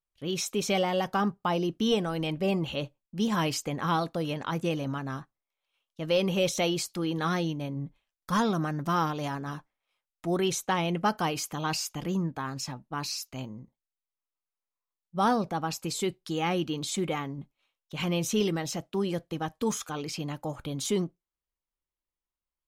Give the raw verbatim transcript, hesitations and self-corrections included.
Ristiselällä kamppaili pienoinen venhe vihaisten aaltojen ajelemana, ja venheessä istui nainen, kalman vaaleana, puristaen vakaista lasta rintaansa vasten. Valtavasti sykki äidin sydän, ja hänen silmänsä tuijottivat tuskallisina kohden synkkää.